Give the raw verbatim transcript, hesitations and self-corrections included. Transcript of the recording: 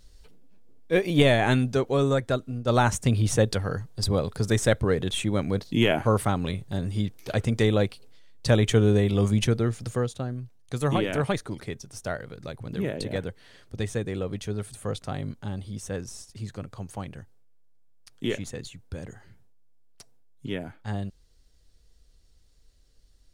Uh, yeah, and the, well, like the the last thing he said to her as well, because they separated. She went with yeah. her family, and he, I think they like tell each other they love each other for the first time, because they're high, yeah. they're high school kids at the start of it, like when they're yeah, together. Yeah. But they say they love each other for the first time, and he says he's going to come find her. Yeah. She says, "You better." Yeah, and